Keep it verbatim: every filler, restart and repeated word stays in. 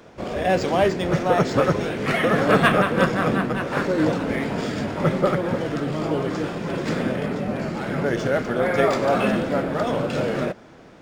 É, só mais nem relaxa. Very sharp for that taking that in the front row.